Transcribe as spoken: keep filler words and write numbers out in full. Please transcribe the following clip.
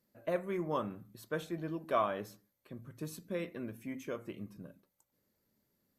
Everyone, especially little guys, can participate in the future of the Internet.